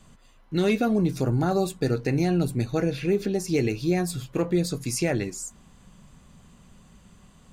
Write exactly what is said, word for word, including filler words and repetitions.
No iban uniformados pero tenían los mejores rifles y elegían sus propios oficiales.